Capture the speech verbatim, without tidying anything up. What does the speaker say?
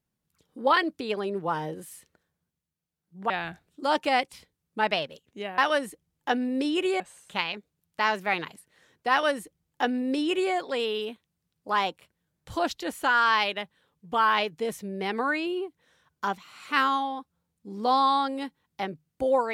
One feeling was, wow, yeah. look at my baby. Yeah. That was immediate. Yes. Okay. That was very nice. That was immediately like pushed aside by this memory of how long and boring